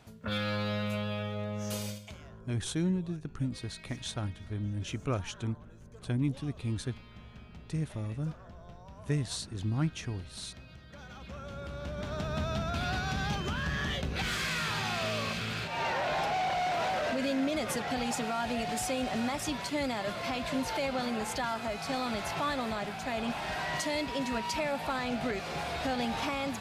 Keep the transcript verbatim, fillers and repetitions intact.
No sooner did the princess catch sight of him than she blushed and, turning to the king, said, "Dear father, this is my choice." Within minutes of police arriving at the scene, a massive turnout of patrons farewelling the Star Hotel on its final night of trading turned into a terrifying group, hurling cans,